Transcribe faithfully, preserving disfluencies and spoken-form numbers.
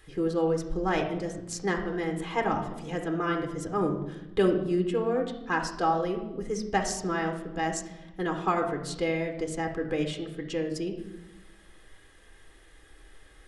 who is always polite and doesn't snap a man's head off if he has a mind of his own. Don't you, George? Asked Dolly, with his best smile for Bess and a Harvard stare of disapprobation for Josie.